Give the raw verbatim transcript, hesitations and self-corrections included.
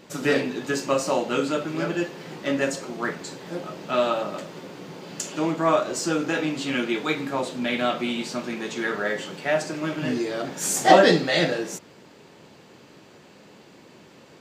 So then this bus all those up in limited, and that's great. Uh, the only problem, so that means, you know, the Awaken cost may not be something that you ever actually cast in limited. Yeah. Seven manas.